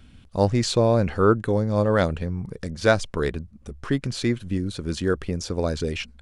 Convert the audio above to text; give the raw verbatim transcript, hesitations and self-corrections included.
All he saw and heard going on around him exasperated the preconceived views of his European civilization.